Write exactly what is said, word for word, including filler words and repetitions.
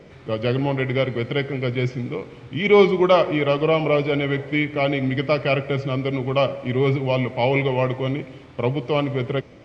జగన్మోహన్ రెడ్డి గారికి వ్యతిరేకంగా చేసిందో ఈరోజు కూడా ఈ రఘురామరాజు అనే వ్యక్తి కానీ మిగతా క్యారెక్టర్స్ని అందరినీ కూడా ఈరోజు వాళ్ళు పావులుగా వాడుకొని ప్రభుత్వానికి వ్యతిరేక